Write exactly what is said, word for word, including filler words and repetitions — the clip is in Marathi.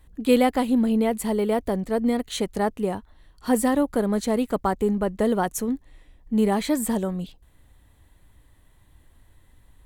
गेल्या काही महिन्यांत झालेल्या तंत्रज्ञान क्षेत्रातल्या हजारो कर्मचारी कपातींबद्दल वाचून निराशच झालो मी.